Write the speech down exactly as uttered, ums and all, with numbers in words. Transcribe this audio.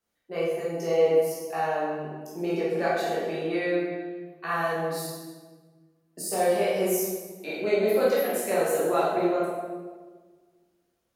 Nathan did um, media production at B U, and so his we we've got different skills that work really well